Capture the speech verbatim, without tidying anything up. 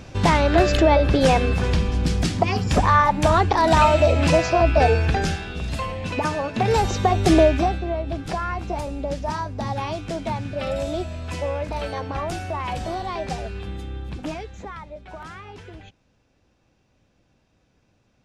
Time is twelve p m Pets are not allowed in this hotel. The hotel accepts major credit cards and reserves the right to temporarily hold an amount prior to arrival. Guests are required to